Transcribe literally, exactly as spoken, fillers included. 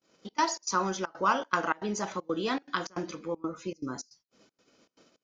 mites segons la qual els rabins afavorien els antropomorfismes.